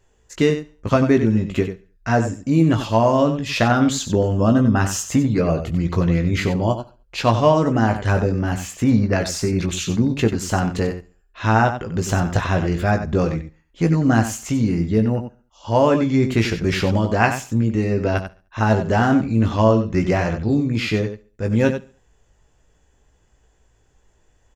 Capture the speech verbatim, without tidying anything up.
که میخوایم بدونید که از این حال شمس به عنوان مستی یاد میکنه. یعنی شما چهار مرتبه مستی در سیر و سلوک به سمت حق، به سمت حقیقت دارید. یه نوع مستیه، یه نوع حالیه که به شما دست میده و هر دم این حال دگرگون میشه و میاد